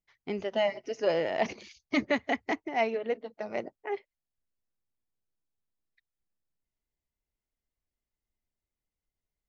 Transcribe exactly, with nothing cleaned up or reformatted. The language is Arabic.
انت تا- تسلق. ايوه اللي انت بتعملها.